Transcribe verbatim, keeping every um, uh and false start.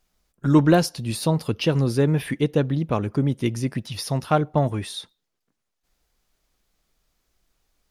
L'oblast du Centre Tchernozem fut établi par le comité exécutif central pan-russe.